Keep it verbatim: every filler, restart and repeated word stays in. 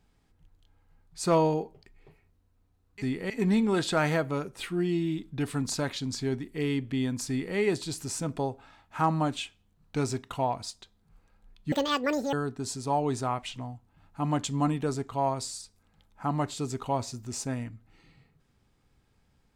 So in English, I have a three different sections here, the A, B, and C. A is just the simple, how much does it cost? You can add money here. This is always optional. How much money does it cost? How much does it cost is the same.